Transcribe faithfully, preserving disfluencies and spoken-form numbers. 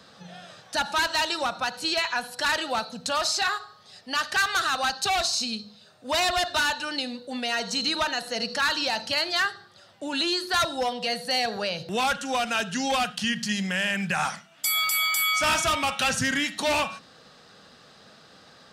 Tafadhali wapatie askari wa kutosha, na kama hawatoshi, wewe bado ni umeajiriwa na serikali ya Kenya, uliza uongezewe. Watu wanajua kiti imeenda. Sasa makasiriko